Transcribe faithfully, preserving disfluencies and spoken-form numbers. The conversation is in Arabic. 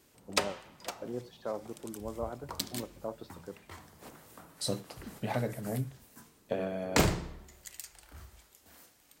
وما تخليني تشتغل ده كله مرة واحدة عمرك ما تعرف تستقر. صدق في حاجة كمان، آه